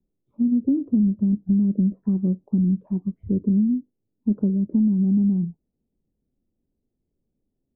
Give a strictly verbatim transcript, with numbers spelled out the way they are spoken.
شنیدین که میگن اومدیم ثواب کنیم کباب شدیم؟ حکایت مامان منه.